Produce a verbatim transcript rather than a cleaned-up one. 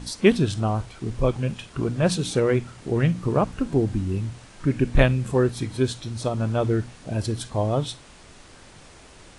It is not repugnant to a necessary or incorruptible being to depend for its existence on another as its cause.